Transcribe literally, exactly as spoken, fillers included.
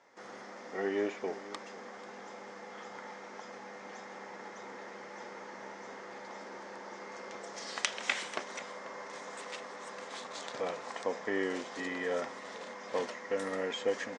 Very useful. But top here is the uh, voltage generator section.